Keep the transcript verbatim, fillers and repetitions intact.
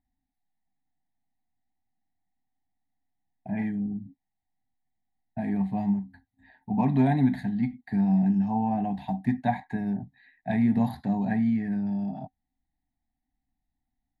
ايوه، ايوه فاهمك. وبرضه يعني بتخليك آه، اللي هو لو اتحطيت تحت آه، اي ضغط او اي آه،